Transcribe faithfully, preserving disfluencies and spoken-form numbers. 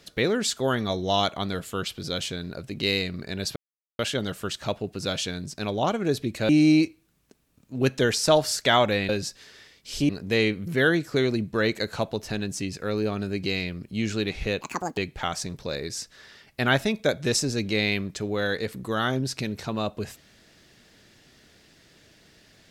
Baylor's scoring a lot on their first possession of the game, and especially on their first couple possessions. And a lot of it is because he, with their self-scouting, is he they very clearly break a couple tendencies early on in the game, usually to hit a couple of big passing plays. And I think that this is a game to where if Grimes can come up with